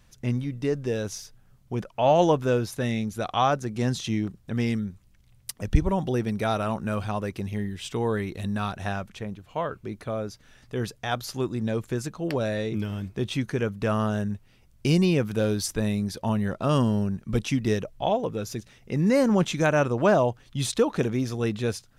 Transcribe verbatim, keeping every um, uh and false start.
and you did this with all of those things, the odds against you. I mean, if people don't believe in God, I don't know how they can hear your story and not have a change of heart, because there's absolutely no physical way None. that you could have done any of those things on your own, but you did all of those things. And then once you got out of the well, you still could have easily just